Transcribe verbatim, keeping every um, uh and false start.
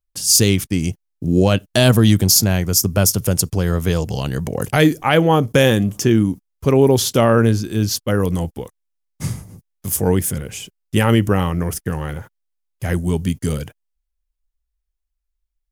safety, whatever you can snag that's the best defensive player available on your board. I, I want Ben to put a little star in his, his spiral notebook before we finish. Dyami Brown, North Carolina. Guy will be good.